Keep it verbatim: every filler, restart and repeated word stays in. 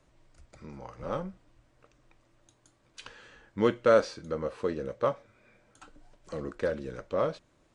Voilà. Mot de passe, ben, ma foi, il n'y en a pas. En local, il n'y en a pas.